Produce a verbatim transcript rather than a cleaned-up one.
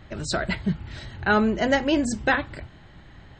at the start. um, and that means back